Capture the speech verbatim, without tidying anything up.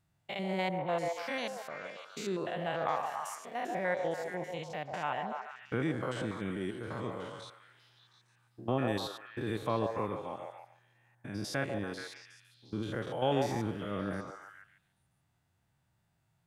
and then was transferred to another office. That's a very old school thing to have done. The other person is going to be a couple of ways. One is they follow protocol, and the second is we have all these things going on.